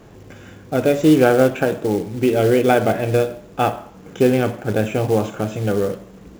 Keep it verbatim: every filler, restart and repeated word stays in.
A taxi driver tried to beat a red light but ended up killing a pedestrian who was crossing the road